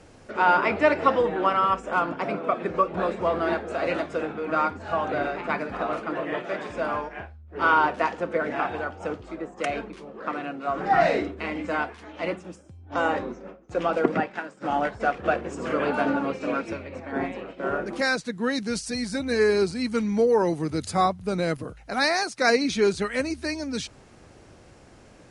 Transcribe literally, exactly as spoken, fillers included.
Uh, I did a couple of one-offs. Um, I think the most well-known episode, I did an episode of Boondocks called uh, Attack of the Killer Kung Fu Wolffish, so uh, that's a very popular episode to this day. People comment on it all the time. And uh, I did some uh, some other like kind of smaller stuff, but this has really been the most immersive experience for sure. The cast agreed this season is even more over the top than ever. And I asked Aisha, is there anything in the show